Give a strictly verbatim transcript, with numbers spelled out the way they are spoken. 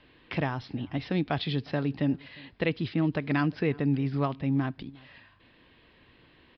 krásny. Aj sa mi páči, že celý ten tretí film tak rancuje ten vizuál tej mapy.